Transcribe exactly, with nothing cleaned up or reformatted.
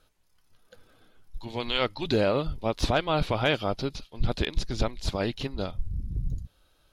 Gouverneur Goodell war zweimal verheiratet und hatte insgesamt zwei Kinder.